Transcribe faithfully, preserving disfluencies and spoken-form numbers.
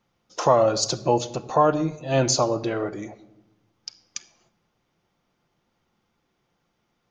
prize to both the party and Solidarity.